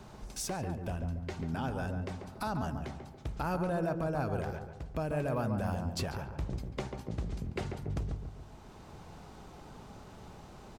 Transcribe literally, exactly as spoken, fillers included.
Saltan, nadan, aman. Abra la palabra para la banda ancha.